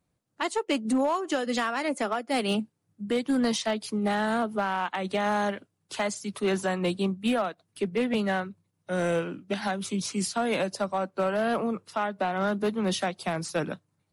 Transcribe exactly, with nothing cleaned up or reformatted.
بچه به دعا و جادو جمل اعتقاد دارین؟ بدون شک نه، و اگر کسی توی زندگیم بیاد که ببینم به همچین چیزهای اعتقاد داره، اون فرد برای من بدون شک کنسله.